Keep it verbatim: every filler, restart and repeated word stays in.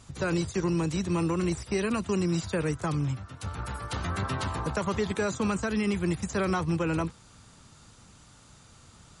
Tany Tsironomandidy manoloana ny Tsikera nataon'ny minisitra iray taminy. Tafapetraka Soamantsara ny anivon'ny fitsarana avy momba lalàna